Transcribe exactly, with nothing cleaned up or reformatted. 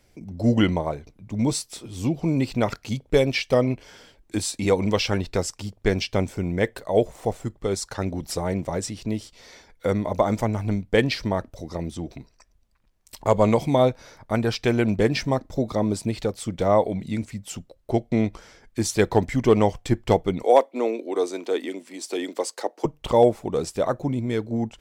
Google mal. Du musst suchen, nicht nach Geekbench dann. Ist eher unwahrscheinlich, dass Geekbench dann für einen Mac auch verfügbar ist. Kann gut sein, weiß ich nicht. Ähm, aber einfach nach einem Benchmark-Programm suchen. Aber nochmal an der Stelle, ein Benchmark-Programm ist nicht dazu da, um irgendwie zu gucken, ist der Computer noch tipptopp in Ordnung oder sind da irgendwie, ist da irgendwas kaputt drauf oder ist der Akku nicht mehr gut